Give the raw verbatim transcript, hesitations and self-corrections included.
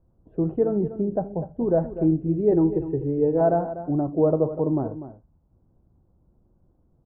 surgieron distintas posturas que impidieron que se llegara a un acuerdo formal.